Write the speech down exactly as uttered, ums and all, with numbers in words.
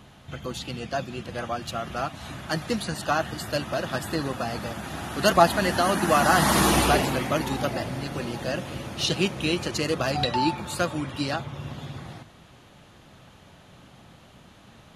विपक्ष के नेता विनीत अग्रवाल शारदा अंतिम संस्कार स्थल पर हंसते हुए पाए गए। उधर भाजपा नेताओं द्वारा अंतिम संस्कार स्थल पर जूता पहनने को लेकर शहीद के चचेरे भाई ने भी गुस्सा फूट किया।